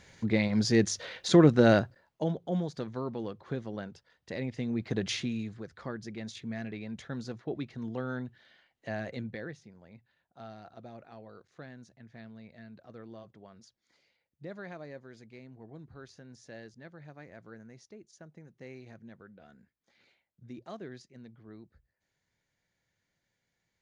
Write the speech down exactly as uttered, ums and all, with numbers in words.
games. It's sort of the almost a verbal equivalent to anything we could achieve with Cards Against Humanity in terms of what we can learn, uh, embarrassingly, uh, about our friends and family and other loved ones. Never Have I Ever is a game where one person says, never have I ever, and then they state something that they have never done. The others in the group